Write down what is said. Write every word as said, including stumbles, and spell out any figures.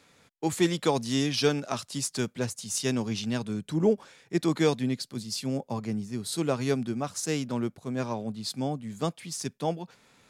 Ophélie Cordier, jeune artiste plasticienne originaire de Toulon, est au cœur d'une exposition organisée au Solarium de Marseille dans le premier arrondissement du vingt-huit septembre.